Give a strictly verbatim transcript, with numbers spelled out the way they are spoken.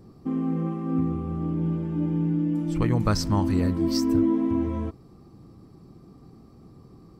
Soyons bassement réalistes.